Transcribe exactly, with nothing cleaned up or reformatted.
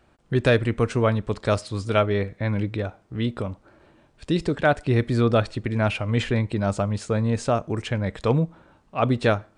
Vitaj pri počúvaní podcastu Zdravie, energia, výkon. V týchto krátkych epizódach ti prinášam myšlienky na zamyslenie sa určené k tomu, aby ťa